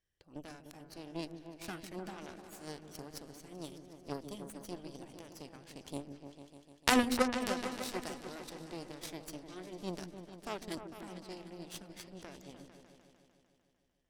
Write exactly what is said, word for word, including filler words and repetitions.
童的犯罪率上升到了自一九九三年有电子记录以来的最高水平。阿伦说，这个方式改革针对的是警方认定的造成犯罪率上升的原因。